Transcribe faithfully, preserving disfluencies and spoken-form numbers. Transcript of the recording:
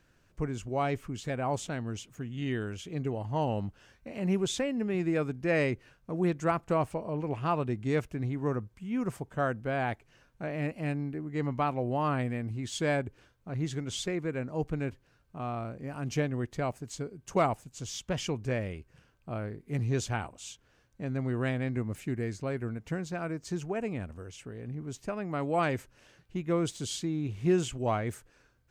put his wife, who's had Alzheimer's for years, into a home. And he was saying to me the other day, uh, we had dropped off a, a little holiday gift, and he wrote a beautiful card back, uh, and, and we gave him a bottle of wine, and he said uh, he's going to save it and open it uh, on January twelfth. It's a, twelfth. It's a special day uh, in his house. And then we ran into him a few days later, and it turns out it's his wedding anniversary. And he was telling my wife he goes to see his wife